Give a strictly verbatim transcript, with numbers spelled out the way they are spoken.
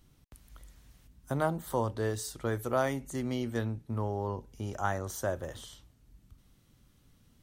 Yn anffodus, roedd rhaid i mi fynd nôl i ailsefyll.